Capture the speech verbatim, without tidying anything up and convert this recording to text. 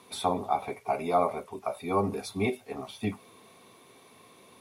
Eso afectaría a la reputación de Smith en los círculos.